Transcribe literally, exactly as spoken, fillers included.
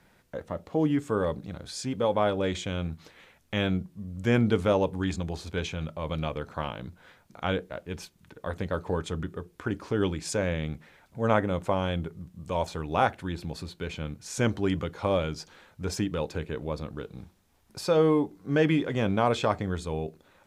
If I pull you for a you know, seatbelt violation and then develop reasonable suspicion of another crime, I, it's, I think our courts are, are pretty clearly saying we're not going to find the officer lacked reasonable suspicion simply because the seatbelt ticket wasn't written. So maybe, again, not a shocking result,